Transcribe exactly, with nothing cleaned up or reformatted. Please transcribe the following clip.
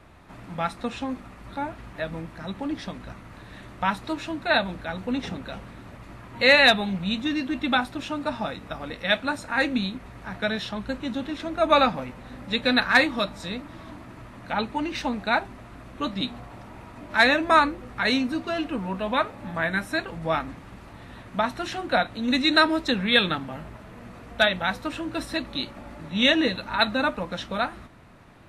বাস্তব সংখ্যা এবং কাল্পনিক সংখ্যা। বাস্তব সংখ্যা এবং কাল্পনিক সংখ্যা, এ এবং বি যদি দুইটি বাস্তব সংখ্যা হয় তাহলে এ প্লাস আই বি আকারের সংখ্যাকে জটিল সংখ্যা বলা হয়, যেখানে আই হচ্ছে কাল্পনিক সংখ্যার প্রতীক। আই এর মান I is equal to root over মাইনাসের ওয়ান। বাস্তব সংখ্যার ইংরেজি নাম হচ্ছে রিয়েল নাম্বার, তাই বাস্তব সংখ্যার সেটকে রিয়েলের আর দ্বারা প্রকাশ করা